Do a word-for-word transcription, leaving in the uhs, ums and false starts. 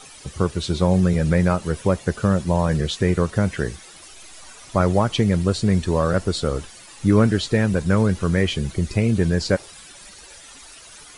for purposes only and may not reflect the current law in your state or country. By watching and listening to our episode, you understand that no information contained in this episode